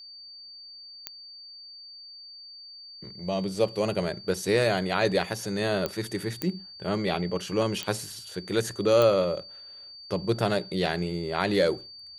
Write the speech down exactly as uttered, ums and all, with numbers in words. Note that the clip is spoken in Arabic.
ما بالظبط، وانا كمان. بس هي يعني عادي، احس ان هي خمسين خمسين. تمام يعني برشلونة مش حاسس في الكلاسيكو ده طبتها انا يعني عالية قوي.